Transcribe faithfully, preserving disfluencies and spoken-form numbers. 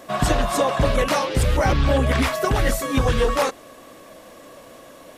To the top of your lungs, grab all your peeps. Don't wanna see you on your work.